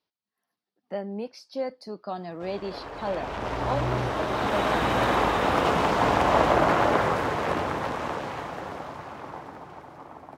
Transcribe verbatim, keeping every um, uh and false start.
The mixture took on a reddish color, almost